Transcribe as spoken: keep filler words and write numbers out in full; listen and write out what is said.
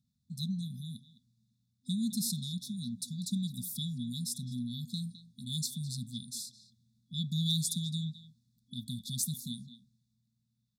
He didn't know how. He went to Sinatra and told him of the Fair West in Milwaukee and asked for his advice. All Boaz told him, "I've got just the thing."